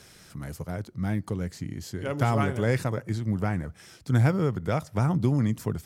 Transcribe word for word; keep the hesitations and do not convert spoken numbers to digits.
voor mij vooruit. Mijn collectie is uh, tamelijk leeg. Is, ik moet wijn hebben. Toen hebben we bedacht, waarom doen we niet voor de